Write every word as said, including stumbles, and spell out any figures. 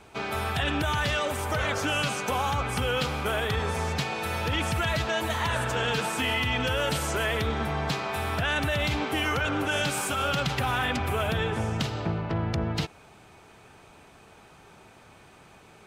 En Niles Fractures wat ze face. Die schrijven efter zien het zijn. En een keer in this kind place.